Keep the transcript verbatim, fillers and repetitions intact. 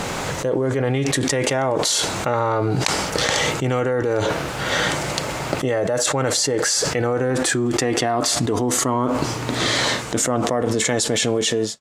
that we're going to need to take out um, in order to, yeah, that's one of six, in order to take out the whole front, the front part of the transmission, which is